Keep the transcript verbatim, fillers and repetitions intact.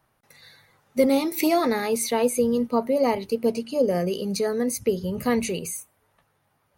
The name Fiona is rising in popularity particularly in German-speaking countries.